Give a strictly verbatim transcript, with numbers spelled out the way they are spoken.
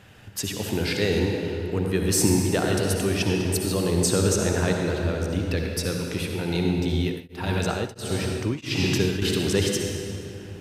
sich offene Stellen und wir wissen, wie der Altersdurchschnitt insbesondere in Serviceeinheiten da teilweise liegt. Da gibt es ja wirklich Unternehmen, die teilweise Altersdurchschnitte Richtung sechzig